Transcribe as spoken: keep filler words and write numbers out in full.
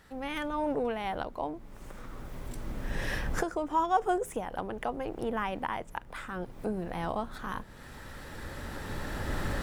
แม่ต้องดูแลแล้วก็คือคุณพ่อก็เพิ่งเสียแล้วมันก็ไม่มีรายได้จากทางอื่นแล้วอะค่ะ